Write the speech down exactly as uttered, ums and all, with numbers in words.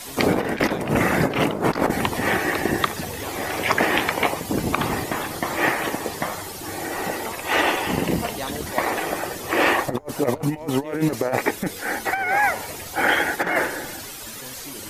I got, I got Mars right in the back.